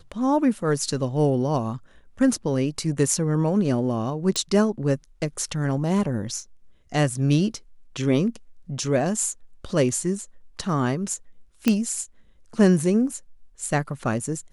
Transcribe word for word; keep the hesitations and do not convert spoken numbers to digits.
Paul refers to the whole law, principally to the ceremonial law, which dealt with external matters, as meat, drink, dress, places, times, feasts, cleansings, sacrifices,